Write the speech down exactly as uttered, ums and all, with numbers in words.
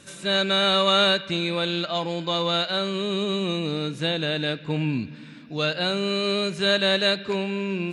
السماوات والأرض وأنزل لكم وأنزل لكم